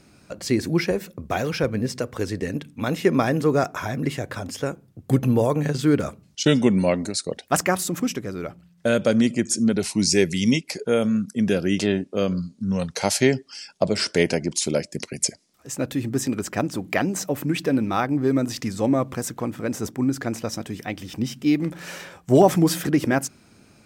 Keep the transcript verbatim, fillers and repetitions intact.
C S U-Chef, bayerischer Ministerpräsident, manche meinen sogar heimlicher Kanzler. Guten Morgen, Herr Söder. Schönen guten Morgen, grüß Gott. Was gab es zum Frühstück, Herr Söder? Äh, bei mir gibt's immer der Früh sehr wenig, ähm, in der Regel ähm, nur einen Kaffee, aber später gibt's vielleicht eine Breze. Ist natürlich ein bisschen riskant. So ganz auf nüchternen Magen will man sich die Sommerpressekonferenz des Bundeskanzlers natürlich eigentlich nicht geben. Worauf muss Friedrich Merz